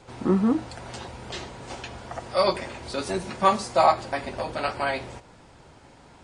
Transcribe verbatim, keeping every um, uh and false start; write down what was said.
Mm-hmm. Okay, so since the pump stopped, I can open up my